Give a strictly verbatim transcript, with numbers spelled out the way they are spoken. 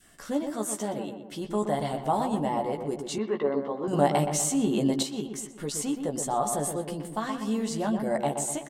Clinical study, people that had volume added with Juvederm Voluma X C in the cheeks perceived themselves as looking five years younger at six